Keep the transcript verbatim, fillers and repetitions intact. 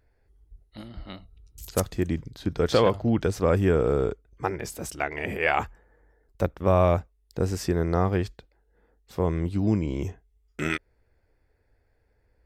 Mhm. Sagt hier die Süddeutsche. Aber gut, das war hier, Mann, ist das lange her. Das war, das ist hier eine Nachricht vom Juni.